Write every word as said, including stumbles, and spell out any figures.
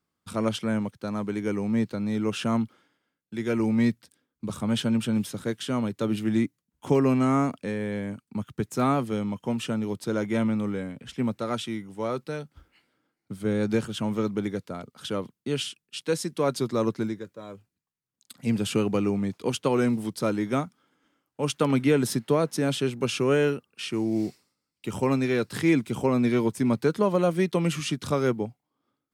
ההתחלה שלהם הקטנה בליגה לאומית, אני לא שם. ליגה לאומית, בחמש שנים שאני משחק שם, הייתה בשבילי כל עונה אה, מקפצה, ומקום שאני רוצה להגיע ממנו, ל... יש לי מטרה שהיא גבוהה יותר, והדרך לשם עוברת בליגת העל. עכשיו, יש שתי סיטואציות לעלות לליגת העל, אם אתה שוער בלאומית, או שאתה עולה עם קבוצה ליגה, או שאתה מגיע לסיטואציה שיש בה שוער שהוא ככל הנראה יתחיל, ככל הנראה רוצים לתת לו, אבל להביא איתו מישהו שיתחרה בו.